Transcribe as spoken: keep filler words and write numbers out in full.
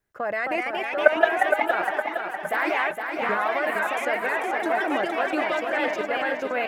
खऱ्याने जाल्यार ह्या वर्गाक सगळ्यांत चड म्हत्व दिवपाक जाय आशिल्लें तुवें